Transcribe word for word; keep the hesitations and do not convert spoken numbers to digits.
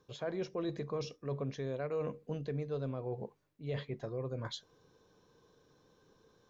Los adversarios políticos lo consideraron un temido demagogo y agitador de masas.